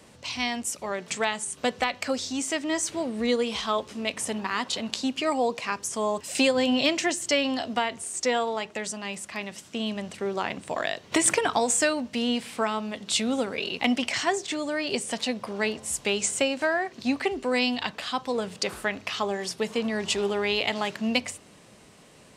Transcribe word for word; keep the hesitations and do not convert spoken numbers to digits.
pants or a dress, but that cohesiveness will really help mix and match and keep your whole capsule feeling interesting, but still like there's a nice kind of theme and through line for it. This can also be from jewelry, and because jewelry is such a great space saver, you can bring a couple of different colors within your jewelry and like mix